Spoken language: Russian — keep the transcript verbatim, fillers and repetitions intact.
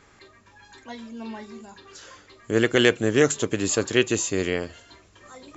малина малина. Великолепный век сто пятьдесят третья серия.